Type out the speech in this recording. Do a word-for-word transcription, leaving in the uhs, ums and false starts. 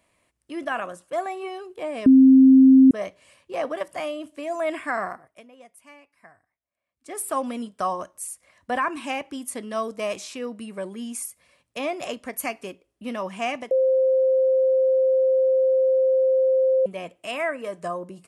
You thought I was feeling you? Yeah. But yeah, what if they ain't feeling her and they attack her? Just so many thoughts. But I'm happy to know that she'll be released in a protected, you know, habitat in that area though, because